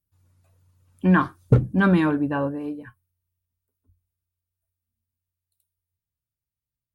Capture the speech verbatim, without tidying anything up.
no, no me he olvidado de ella.